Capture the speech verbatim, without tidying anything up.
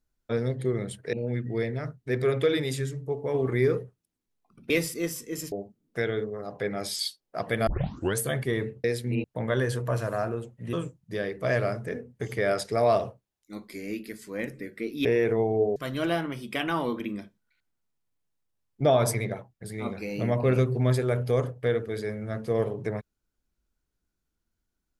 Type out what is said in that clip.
Los nocturnos es muy buena. De pronto el inicio es un poco aburrido, Es, es, es, pero apenas, apenas muestran que es, póngale eso, pasará a los diez, de ahí para adelante, te quedas clavado. ok, qué fuerte, ok. ¿Y Pero española, mexicana o gringa? no, es gringa, es Ok, gringa. No me ok. acuerdo cómo es el actor, pero pues es un actor demasiado.